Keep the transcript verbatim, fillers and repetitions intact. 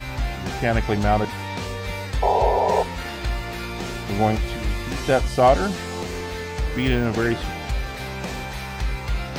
mechanically mounted. We're going to heat that solder, feed it in a very